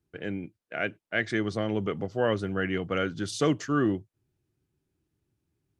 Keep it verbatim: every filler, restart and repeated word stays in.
and I actually it was on a little bit before I was in radio, but I was just so true.